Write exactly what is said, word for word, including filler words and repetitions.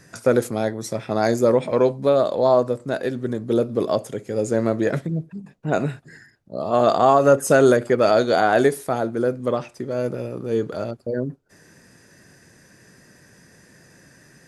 اختلف معاك بصراحة، انا عايز اروح اوروبا واقعد اتنقل بين البلاد بالقطر كده زي ما بيعملوا. انا اقعد اتسلى كده، أج- الف على البلاد براحتي بقى، ده, ده يبقى فاهم.